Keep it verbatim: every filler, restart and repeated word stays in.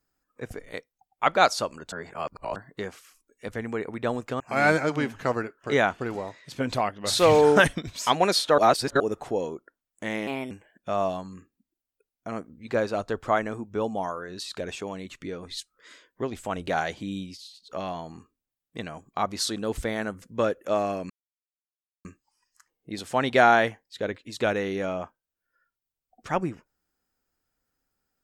If it, I've got something to tell you, uh, if if anybody, are we done with guns? I, I, we've covered it pretty, yeah. pretty well. It's been talked about. So I'm going to start with a quote, and um, I don't. You guys out there probably know who Bill Maher is. He's got a show on H B O. He's a really funny guy. He's um, you know, obviously no fan of, but um, he's a funny guy. He's got a he's got a uh, probably